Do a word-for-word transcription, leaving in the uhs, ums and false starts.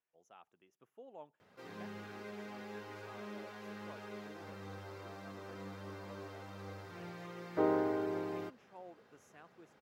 after this. Before long, controlled the southwest